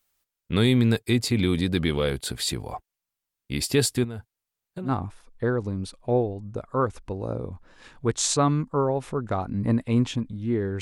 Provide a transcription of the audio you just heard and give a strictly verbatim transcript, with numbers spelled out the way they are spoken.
Но именно эти люди добиваются всего. Естественно, enough heirlooms old the earth below, which some earl forgotten in ancient years